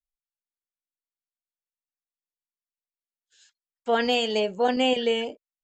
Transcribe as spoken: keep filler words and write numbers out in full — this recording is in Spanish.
Ponele, ponele.